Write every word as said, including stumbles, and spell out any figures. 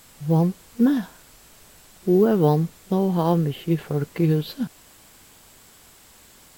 vant med. Hun er vant med å ha mye folk i huset.